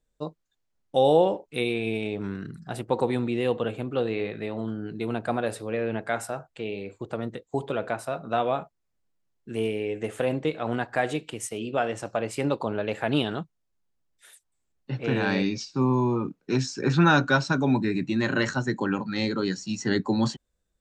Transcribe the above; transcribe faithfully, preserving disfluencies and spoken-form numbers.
O eh, hace poco vi un video, por ejemplo, de, de, un, de una cámara de seguridad de una casa que justamente, justo la casa daba de, de frente a una calle que se iba desapareciendo con la lejanía, ¿no? Espera, Eh, eso es, es una casa como que, que tiene rejas de color negro y así se ve cómo se...